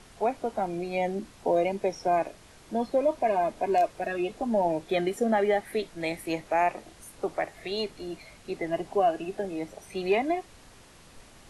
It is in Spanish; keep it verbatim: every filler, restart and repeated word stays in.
puesto también poder empezar, no solo para, para, para vivir como quien dice una vida fitness y estar super fit y, y tener cuadritos y eso. Si vienes